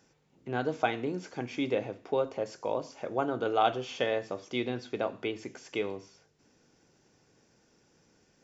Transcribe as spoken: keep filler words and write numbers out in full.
In other findings, countries that have poor test scores had one of the largest shares of students without basic skills.